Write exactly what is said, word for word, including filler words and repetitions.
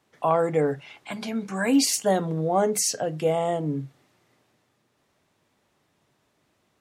ardor and embrace them once again.